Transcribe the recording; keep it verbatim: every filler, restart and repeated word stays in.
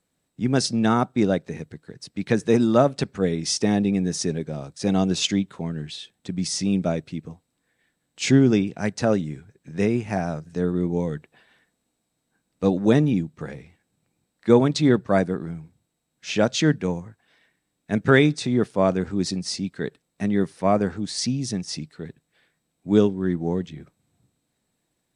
You must not be like the hypocrites, because they love to pray standing in the synagogues and on the street corners to be seen by people. Truly, I tell you, they have their reward. But when you pray, go into your private room, shut your door, and pray to your Father who is in secret, and your Father who sees in secret will reward you.